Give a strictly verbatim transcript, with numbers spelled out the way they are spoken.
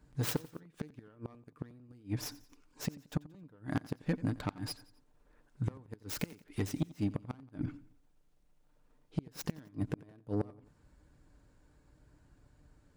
The silvery figure among the green leaves seems to linger as if hypnotized, though his escape is easy behind him. He is staring at the man below.